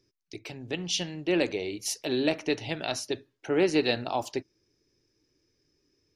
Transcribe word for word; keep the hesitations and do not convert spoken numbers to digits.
The convention delegates elected him as the president of the